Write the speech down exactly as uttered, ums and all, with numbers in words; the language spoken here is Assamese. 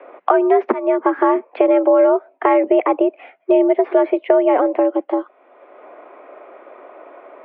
অন্য স্থানীয় ভাষা যেনে বড়ো, কাৰ্বি আদিত নিৰ্মিত চলচ্চিত্ৰও ইয়াৰ অন্তৰ্গত।